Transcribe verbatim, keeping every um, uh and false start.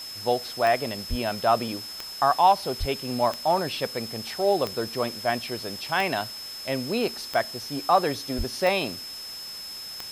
Volkswagen and B M W are also taking more ownership and control of their joint ventures in China, and we expect to see others do the same.